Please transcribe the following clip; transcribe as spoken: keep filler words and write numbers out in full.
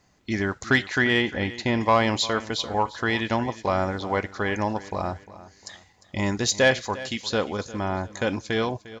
either pre-create a ten volume surface or create it on the fly. There's a way to create it on the fly. And this dashboard keeps up with my cut and fill.